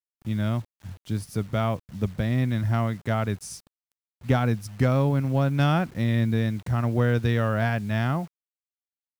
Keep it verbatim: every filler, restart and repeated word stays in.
you know, just about the band and how it got its got its go and whatnot, and then kind of where they are at now.